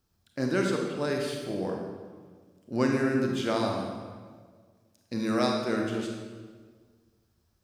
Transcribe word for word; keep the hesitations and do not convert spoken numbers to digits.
And there's a place for when you're in the job and you're out there just